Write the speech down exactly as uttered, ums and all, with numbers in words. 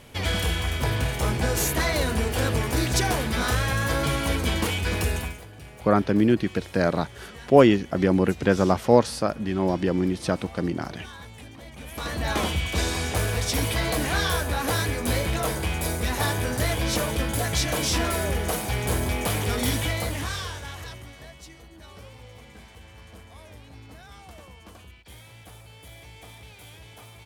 quaranta minuti per terra, poi abbiamo ripreso la forza, di nuovo abbiamo iniziato a camminare.